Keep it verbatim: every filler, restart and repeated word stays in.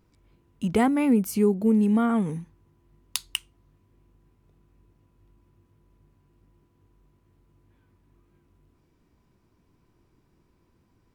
Ìdá mẹ́rin tí ogún ní márùn-ún.